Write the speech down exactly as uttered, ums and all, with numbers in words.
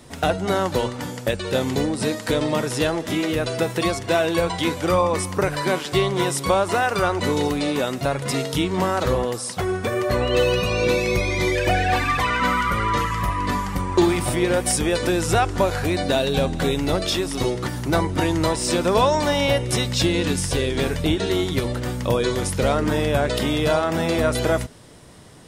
одного. Это музыка морзянки, это треск далеких гроз, прохождение с позаранку и Антарктики мороз. У эфира цвет и запах и далекой ночи звук нам приносят волны эти через север или юг. Ой, вы страны, океаны, остров.